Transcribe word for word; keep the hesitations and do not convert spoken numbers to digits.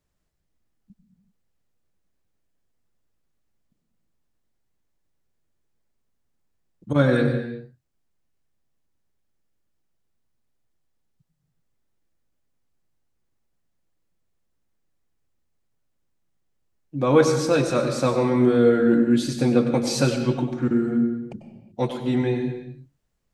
Ouais, bah ouais, c'est ça, et ça, et ça rend même euh, le, le système d'apprentissage beaucoup plus, entre guillemets.